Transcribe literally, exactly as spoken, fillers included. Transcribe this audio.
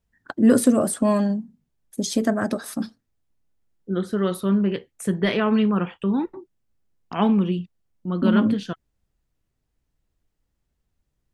الأقصر وأسوان في الشتاء بقى تحفة. الأقصر وأسوان بجد تصدقي عمري ما رحتهم. عمري ما مم. جربتش.